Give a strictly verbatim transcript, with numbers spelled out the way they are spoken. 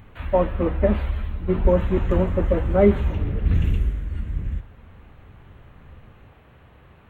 or protest because we don't recognize them.